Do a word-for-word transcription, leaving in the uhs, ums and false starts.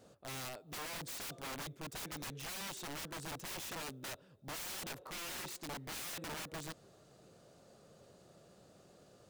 uh, the Lord's Supper. We partake of the juice in representation of the blood of Christ and the bread in representation